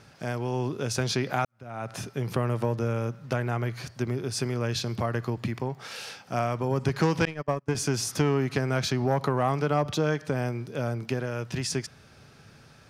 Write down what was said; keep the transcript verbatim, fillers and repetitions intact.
And we'll essentially add that in front of all the dynamic simulation particle people. Uh, but what the cool thing about this is too, you can actually walk around an object and, and get a three sixty